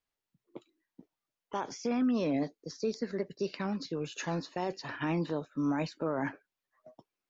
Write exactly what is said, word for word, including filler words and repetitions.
That same year, the seat of Liberty County was transferred to Hinesville from Riceboro.